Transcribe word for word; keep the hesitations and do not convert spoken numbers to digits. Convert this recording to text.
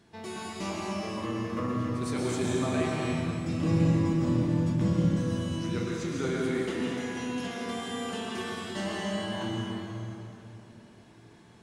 Ça s'est resserré pareil. Je veux dire que si vous avez fait